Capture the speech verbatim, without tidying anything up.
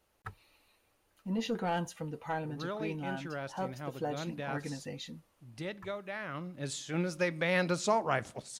Initial grants from the Parliament really of Greenland helped the, the fledgling organisation. Did go down as soon as they banned assault rifles.